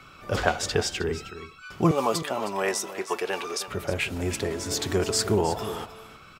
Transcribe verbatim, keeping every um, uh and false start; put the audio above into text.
a past history. One of the most common ways that people get into this profession these days is to go to school.